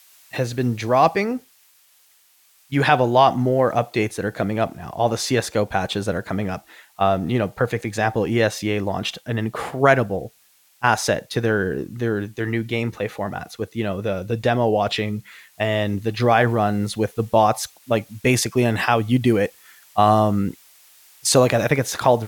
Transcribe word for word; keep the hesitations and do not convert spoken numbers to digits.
has been dropping, you have a lot more updates that are coming up now. All the C S G O patches that are coming up. Um, you know, perfect example, E S E A launched an incredible asset to their their their new gameplay formats with, you know, the the demo watching and the dry runs with the bots, like basically on how you do it. Um, so like I think it's called